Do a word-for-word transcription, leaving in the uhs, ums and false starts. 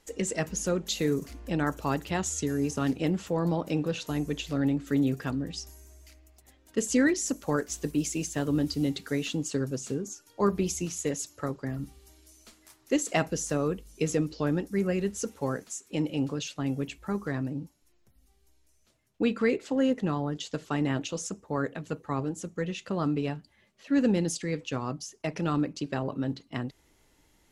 is episode two in our podcast series on informal English language learning for newcomers. The series supports the B C Settlement and Integration Services, or B C S I S program. This episode is employment-related supports in English language programming. We gratefully acknowledge the financial support of the Province of British Columbia through the Ministry of Jobs, Economic Development, and